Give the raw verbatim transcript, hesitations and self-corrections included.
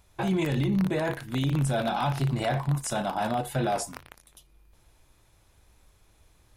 Wladimir Lindenberg wegen seiner adligen Herkunft seine Heimat verlassen.